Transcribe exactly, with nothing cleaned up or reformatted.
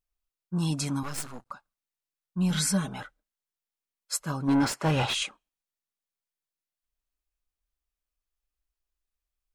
Ни единого звука. Мир замер, стал ненастоящим.